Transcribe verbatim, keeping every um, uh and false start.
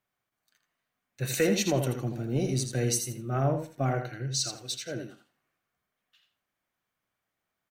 The Finch Motor Company is based in Mauve Barker, South Australia.